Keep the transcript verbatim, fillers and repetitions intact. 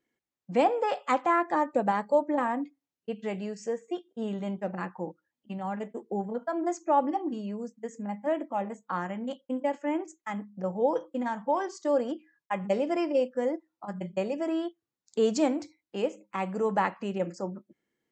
When they attack our tobacco plant, it reduces the yield in tobacco. In order to overcome this problem, we use this method called as R N A interference, and the whole in our whole story, our delivery vehicle or the delivery agent is Agrobacterium. So